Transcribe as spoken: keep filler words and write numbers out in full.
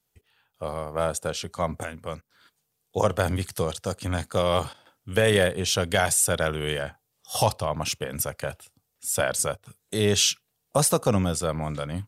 a választási kampányban Orbán Viktort, akinek a veje és a gázszerelője hatalmas pénzeket szerzett. És azt akarom ezzel mondani,